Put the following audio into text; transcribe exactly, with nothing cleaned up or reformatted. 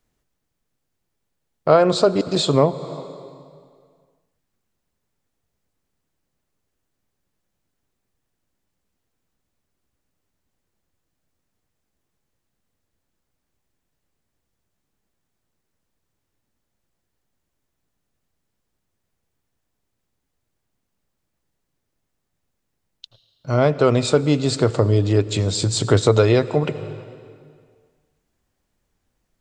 Ah, eu não sabia disso, não. Ah, então eu nem sabia disso que a família tinha sido sequestrada aí. É complicado.